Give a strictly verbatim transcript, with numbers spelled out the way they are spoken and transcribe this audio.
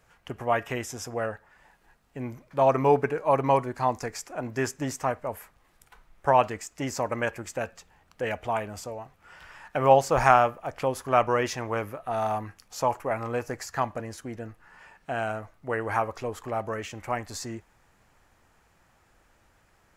to provide cases where in the automotive, automotive context and this, these type of projects, these are the metrics that they apply and so on. And we also have a close collaboration with um, software analytics company in Sweden, uh, where we have a close collaboration trying to see